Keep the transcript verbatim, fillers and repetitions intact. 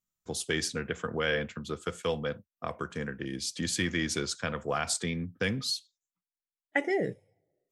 space in a different way in terms of fulfillment opportunities. Do you see these as kind of lasting things? I do.